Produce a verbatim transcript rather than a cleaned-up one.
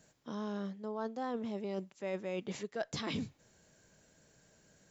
Ah, no wonder I'm having a very very difficult time.